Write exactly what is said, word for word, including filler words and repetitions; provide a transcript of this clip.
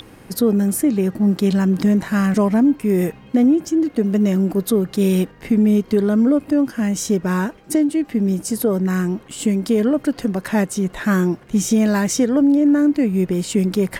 做能是列公给南端他若然句那你今的对不能够做给平民对南落端看是吧根据平民制作能选给落的团不开机堂提醒那些农业人对预备选给